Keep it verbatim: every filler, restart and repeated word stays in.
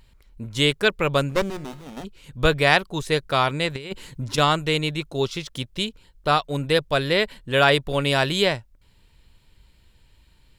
जेकर प्रबंधन ने मिगी बगैर कुसै कारणै दे जान देने दी कोशश कीती तां उं'दे पल्लै लड़ाई पौने आह्‌ली ऐ।